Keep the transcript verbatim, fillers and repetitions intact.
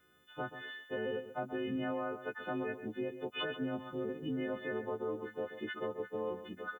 aby miała tak samo jak mówię poprzednio imię ofiar wodą wystarczy tylko to, co